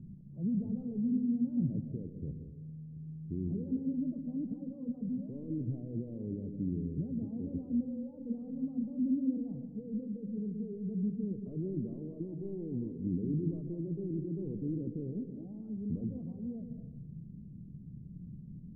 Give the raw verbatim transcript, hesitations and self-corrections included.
अभी ज्यादा लगी नहीं है ना। अच्छा अच्छा, अगले महीने से तो कौन खाएगा हो जाती है, कौन खाएगा हो जाती है। मैं गाँव में मारने लगा, बाजार में मारता हूँ दुनिया भर का, ये इधर देख इधर से इधर नीचे। अरे गाँव वालों को नहीं भी बात होगा तो इनके तो होते ही रहते हैं। हाँ, इनका तो हाल ही है।